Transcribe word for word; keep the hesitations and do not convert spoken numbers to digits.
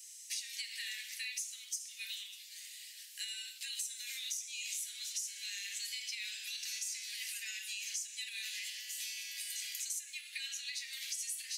kterým se to moc povedlo. Byla jsem nervózní sama za sebe, za děti, ale bylo to vlastně úplně parádní. Zase mě dojeli. Zase mě ukázali, že mám prostě strašně